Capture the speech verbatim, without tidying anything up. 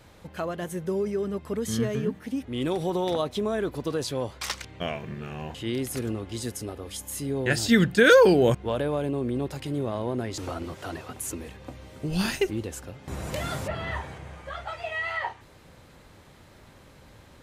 変わらず同様の殺し合いを繰り、身の程をわきまえることでしょう。Oh no. ヒーズルの技術など必要ない。Yes, you do. 我々の身の丈には合わない万の種は詰める。What? いいですか？